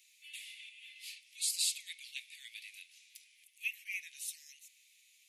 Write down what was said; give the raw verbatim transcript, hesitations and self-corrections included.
What's the story behind Pyramidi then? We created a song